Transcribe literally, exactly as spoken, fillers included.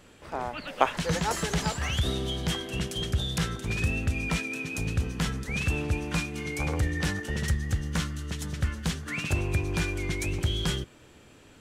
ค่ะไปเจอเลยครับเจอเลยครับ